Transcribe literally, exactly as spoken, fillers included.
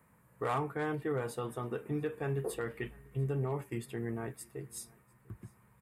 Brown currently wrestles on the independent circuit in the Northeastern United States.